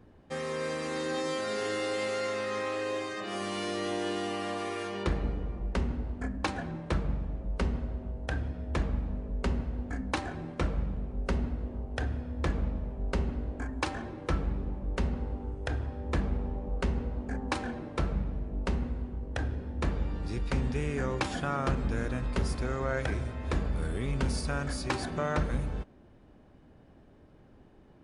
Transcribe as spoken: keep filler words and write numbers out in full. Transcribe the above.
The ocean dead and kissed away, where innocence is burned.